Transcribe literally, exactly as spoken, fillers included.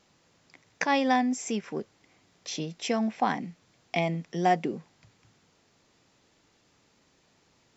Kai Lan Seafood Chee Cheong Fun and Laddu